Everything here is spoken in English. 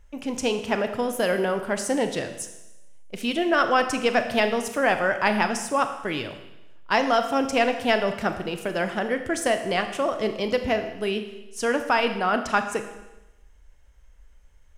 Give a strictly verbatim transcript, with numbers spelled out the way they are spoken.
and contain chemicals that are known carcinogens. If you do not want to give up candles forever, I have a swap for you. I love Fontana Candle Company for their one hundred percent natural and independently certified non-toxic